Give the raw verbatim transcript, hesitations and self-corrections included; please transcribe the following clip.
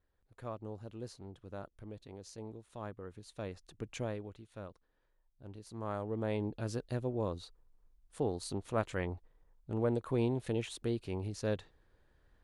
The cardinal had listened without permitting a single fibre of his face to betray what he felt, and his smile remained as it ever was, false and flattering, and when the queen finished speaking, he said,